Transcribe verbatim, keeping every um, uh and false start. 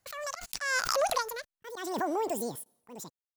É muito grande, né? A viagem levou muitos dias. Quando cheguei.